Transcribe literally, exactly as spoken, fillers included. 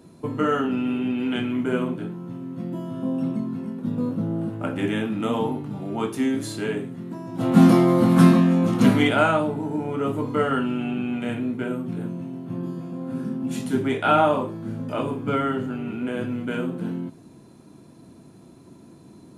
were burning building. I didn't know what to say. She took me out of a burning building. She took me out of a burning building.